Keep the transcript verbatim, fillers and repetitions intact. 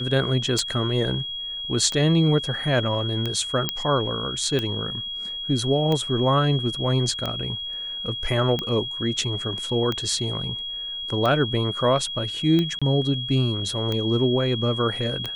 evidently just come in, was standing with her hat on in this front parlor or sitting room, whose walls were lined with wainscoting of paneled oak reaching from floor to ceiling, the latter being crossed by huge molded beams only a little way above her head.